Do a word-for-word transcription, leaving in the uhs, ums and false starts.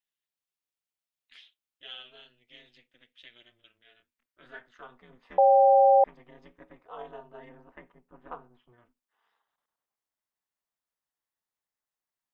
Yani ben gelecekte pek bir şey göremiyorum yani. Özellikle şu anki ülke gelecekte pek aynen daha yerimizde pek duracağımızı düşünüyorum.